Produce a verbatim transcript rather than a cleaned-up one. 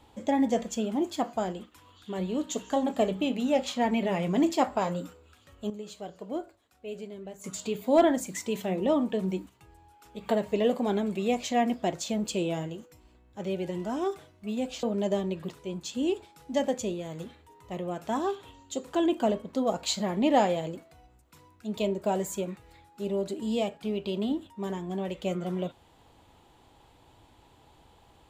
చిత్రాన్ని జత చేయమని చెప్పాలి మరియు చుక్కలను కలిపి వి అక్షరాన్ని రాయమని చెప్పాలి. English work book page number sixty four and sixty ఫైవ్లో ఉంటుంది. ఇక్కడ పిల్లలకు మనం వి అక్షరాన్ని పరిచయం చేయాలి. అదేవిధంగా వి అక్షరం ఉన్నదాన్ని గుర్తించి జత చేయాలి. తరువాత చుక్కల్ని కలుపుతూ అక్షరాన్ని రాయాలి. ఇంకెందుకు ఆలస్యం, ఈరోజు ఈ యాక్టివిటీని మన అంగన్వాడీ కేంద్రంలో